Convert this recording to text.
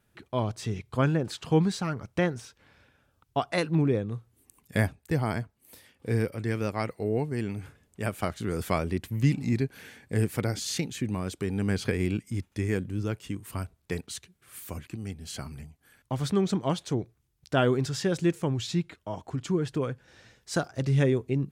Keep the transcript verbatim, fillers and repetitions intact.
og til grønlandsk trommesang og dans og alt muligt andet. Ja, det har jeg. Øh, og det har været ret overvældende. Jeg har faktisk været faret lidt vild i det, øh, for der er sindssygt meget spændende materiale i det her lydarkiv fra Dansk Folkemindesamling. Og for sådan nogen som os to, der jo interesserer os lidt for musik og kulturhistorie, så er det her jo en